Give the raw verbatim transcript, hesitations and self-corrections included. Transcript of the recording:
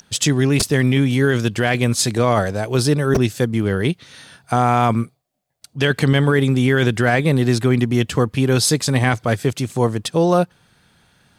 to release their new Year of the Dragon cigar. That was in early February. Um, they're commemorating the Year of the Dragon. It is going to be a Torpedo six point five by fifty-four Vitola.